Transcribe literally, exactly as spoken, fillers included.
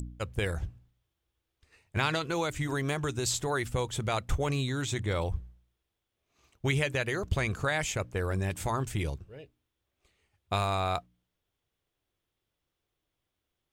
up there. And I don't know if you remember this story, folks, about twenty years ago. We had that airplane crash up there in that farm field. Right. Uh,